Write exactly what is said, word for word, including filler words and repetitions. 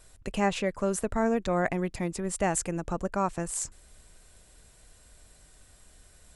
The cashier closed the parlor door and returned to his desk in the public office.